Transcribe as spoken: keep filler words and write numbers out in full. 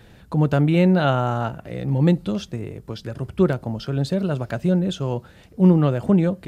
como también uh, en momentos de, pues, de ruptura, como suelen ser las vacaciones o un uno de junio,